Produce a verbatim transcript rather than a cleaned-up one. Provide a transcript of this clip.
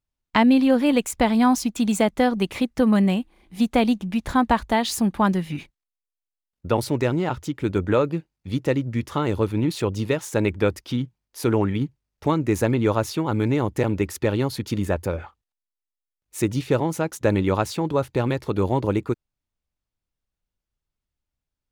Améliorer l'expérience utilisateur des crypto-monnaies, Vitalik Buterin partage son point de vue. Dans son dernier article de blog, Vitalik Buterin est revenu sur diverses anecdotes qui, selon lui, pointent des améliorations à mener en termes d'expérience utilisateur. Ces différents axes d'amélioration doivent permettre de rendre l'écosystème